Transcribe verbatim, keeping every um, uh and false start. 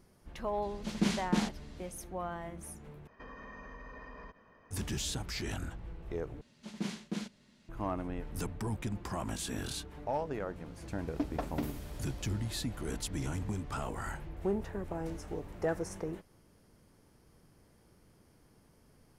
told that this was the deception, it economy, the broken promises. All the arguments turned out to be phony. The dirty secrets behind wind power. Wind turbines will devastate